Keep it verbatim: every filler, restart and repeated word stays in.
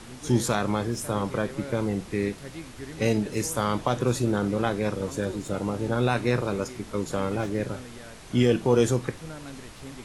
sus armas estaban prácticamente, en, estaban patrocinando la guerra, o sea, sus armas eran la guerra, las que causaban la guerra. Y él por eso